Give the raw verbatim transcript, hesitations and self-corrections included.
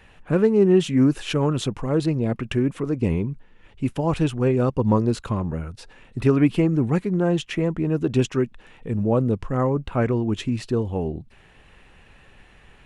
Having in his youth shown a surprising aptitude for the game, he fought his way up among his comrades until he became the recognized champion of the district and won the proud title which he still holds.